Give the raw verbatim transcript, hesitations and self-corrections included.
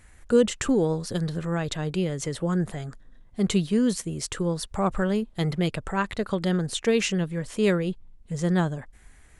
Good tools and the right ideas is one thing, and to use these tools properly and make a practical demonstration of your theory is another.